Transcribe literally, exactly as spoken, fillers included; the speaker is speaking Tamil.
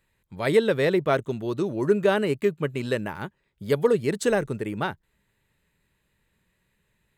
வயல்ல வேலை பார்க்கும்போது ஒழுங்கான எக்விப்மென்ட் இல்லன்னா எவ்ளோ எரிச்சலா இருக்கும் தெரியுமா?